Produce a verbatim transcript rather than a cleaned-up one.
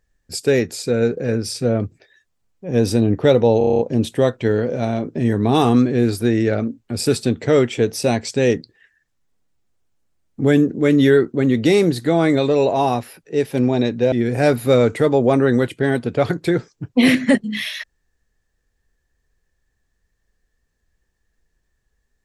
States uh, as uh, as an incredible instructor. Uh, your mom is the um, assistant coach at Sac State. When when your when your game's going a little off, if and when it does, you have uh, trouble wondering which parent to talk to?